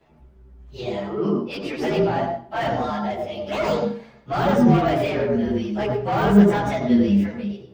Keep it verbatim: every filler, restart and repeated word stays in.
Yeah, ooh, interesting, by, by a lot, I think. Really? Vaughn is one of my favorite movies. Like, Vaughn is a top ten movie for me.